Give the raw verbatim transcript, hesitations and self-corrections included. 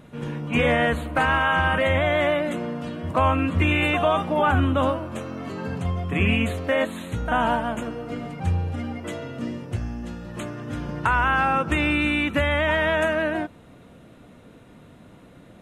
Y estaré contigo cuando triste estás. I'll be there.